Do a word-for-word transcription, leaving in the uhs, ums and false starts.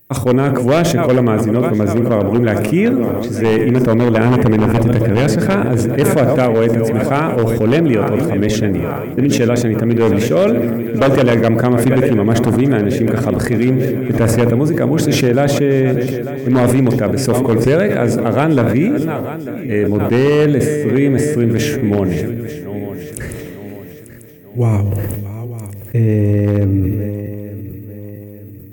אחרונה קבועה שכל המאזינות והמאזינים כבר אמורים להכיר, שזה אם אתה אומר לאן אתה מנווט את הקריירה שלך, אז איפה אתה רואה את עצמך או חולם להיות עוד חמש שנים? זו מין שאלה שאני תמיד אוהב לשאול, קיבלתי עליה גם כמה פידבקים ממש טובים מהאנשים ככה בכירים בתעשיית המוזיקה, אמרו שזו שאלה שהם אוהבים אותה בסוף כל פרק, אז ערן לוי, מודל עשרים עשרים ושמונה. וואו.